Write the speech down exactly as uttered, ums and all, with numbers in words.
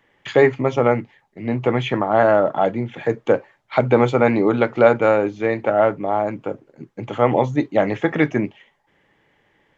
خايف مثلا ان انت ماشي معاه قاعدين في حتة، حد مثلا يقول لك لا ده ازاي انت قاعد معاه انت. انت فاهم قصدي؟ يعني فكرة ان